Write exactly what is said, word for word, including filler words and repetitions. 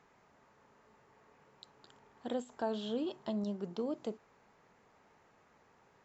расскажи анекдоты